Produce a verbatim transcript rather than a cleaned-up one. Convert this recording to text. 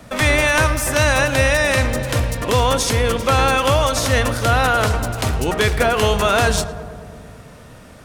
ראש עיר בראש שלך ובקרוב אש